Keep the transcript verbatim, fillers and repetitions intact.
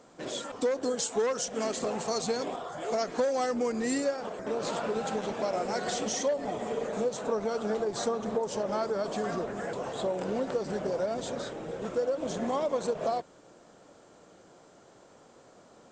Todo o esforço que nós estamos fazendo para, com harmonia, essas políticas do Paraná que se somam nesse projeto de reeleição de Bolsonaro e Ratinho Júnior. São muitas lideranças e teremos novas etapas.